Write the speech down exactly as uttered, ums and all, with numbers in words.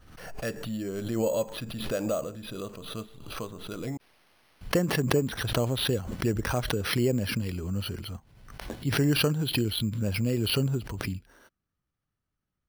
at de øh, lever op til de standarder, de sætter for, for sig selv, ikke? Den tendens, Christoffer ser, bliver bekræftet af flere nationale undersøgelser. Ifølge Sundhedsstyrelsens nationale sundhedsprofil